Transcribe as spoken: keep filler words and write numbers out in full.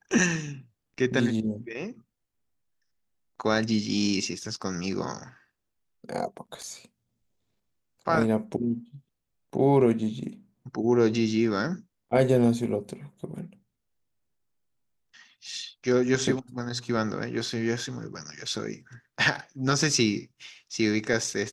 ¿Qué tal? Y ¿Eh? ¿Cuál G G? Si estás conmigo. ah, poco sí. Pa- Vaina puro, puro G G. Puro G G, ¿va? Ah, ya nació el otro. Qué bueno. Yo, yo soy muy bueno esquivando, ¿eh? Yo soy, yo soy muy bueno. Yo soy. No sé si, si ubicas